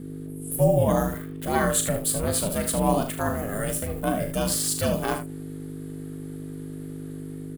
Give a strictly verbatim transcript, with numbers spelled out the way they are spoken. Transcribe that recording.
four gyroscopes, and this will take a while to turn and everything, but it does still have